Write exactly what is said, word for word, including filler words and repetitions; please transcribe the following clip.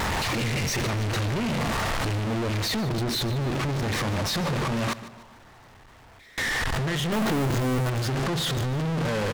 Et c'est pas étonné, il y a une évaluation, vous êtes souvent de plus d'informations que la première fois. Imaginons que vous ne vous êtes pas souvenu euh,